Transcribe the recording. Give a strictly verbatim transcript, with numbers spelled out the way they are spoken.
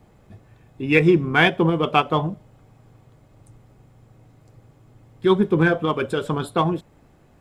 यही मैं तुम्हें बताता हूं, क्योंकि तुम्हें अपना बच्चा समझता हूं।